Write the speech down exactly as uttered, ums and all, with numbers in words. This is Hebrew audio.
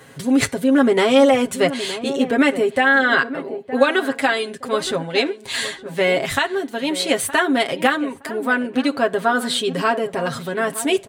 כתבו מכתבים למנהלת, והיא באמת הייתה one of a kind, כמו שאומרים, ואחד מהדברים שהיא עשתה, גם כמובן בדיוק הדבר הזה שהדהדת על הכוונה עצמית,